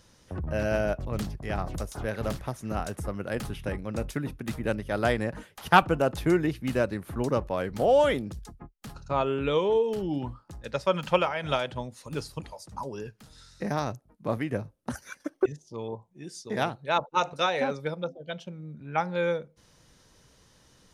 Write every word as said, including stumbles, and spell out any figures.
Äh, und ja, was wäre da passender, als damit einzusteigen? Und natürlich bin ich wieder nicht alleine. Ich habe natürlich wieder den Flo dabei. Moin! Hallo! Das war eine tolle Einleitung. Volles Hund aufs Maul. Ja, war wieder. Ist so, ist so. Ja, ja Part drei. Also wir haben das ja ganz schön lange